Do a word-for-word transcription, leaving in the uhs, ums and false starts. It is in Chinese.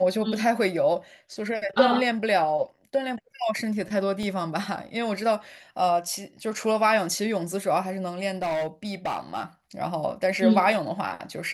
我就不太会游，所以说也锻啊，炼不了，锻炼不到身体太多地方吧。因为我知道，呃，其就除了蛙泳，其实泳姿主要还是能练到臂膀嘛。然后，但是蛙嗯。泳的话，就是